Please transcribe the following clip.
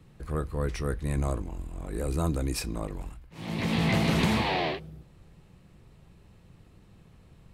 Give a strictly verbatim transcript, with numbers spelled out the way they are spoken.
Rekao, ovaj čovjek nije normalan, ali ja znam da nisam normalan.